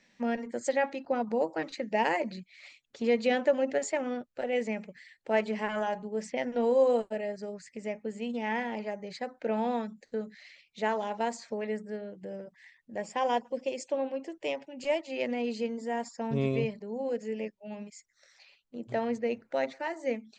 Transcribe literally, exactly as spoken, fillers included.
Mano, então você já pica uma boa quantidade, que já adianta muito pra semana. Por exemplo, pode ralar duas cenouras, ou se quiser cozinhar, já deixa pronto, já lava as folhas do, do- da salada, porque isso toma muito tempo no dia a dia, né? Higienização de Sim. verduras e legumes. Então, isso daí que pode fazer.